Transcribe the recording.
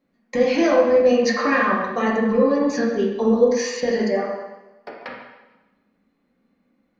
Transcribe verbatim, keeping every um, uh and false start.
The hill remains crowned by the ruins of the old citadel.